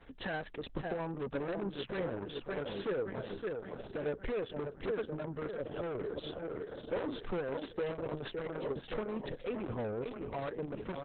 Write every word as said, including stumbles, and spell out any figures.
The task is performed with eleven strings of sieves that are pierced with different numbers of holes. Those holes staying on the strings with twenty to eighty holes are in the first